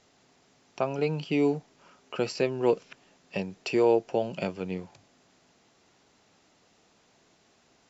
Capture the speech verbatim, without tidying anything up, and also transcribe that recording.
Tanglin Hill Crescent Road and Tiong Poh Avenue